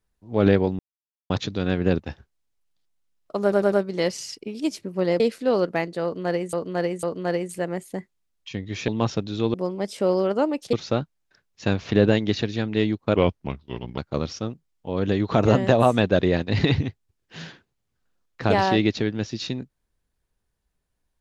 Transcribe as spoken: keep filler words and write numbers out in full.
voleybol maçı dönebilirdi. Olabilir. İlginç bir voleybol. Keyifli olur bence onları, iz onları, iz onları izlemesi. Çünkü şey olmazsa düz Bol maçı olurdu ama keyif. olursa sen fileden geçireceğim diye yukarı atmak zorunda kalırsın. O öyle yukarıdan devam Evet. eder yani. Karşıya Ya geçebilmesi için